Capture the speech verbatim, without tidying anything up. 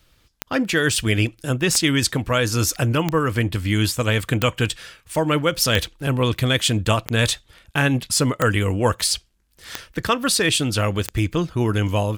I'm Ger Sweeney, and this series comprises a number of interviews that I have conducted for my website, emerald connection dot net, and some earlier works. The conversations are with people who were involved